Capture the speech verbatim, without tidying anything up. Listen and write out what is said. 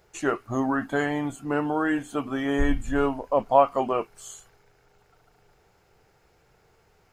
Bishop who retains memories of the Age of Apocalypse.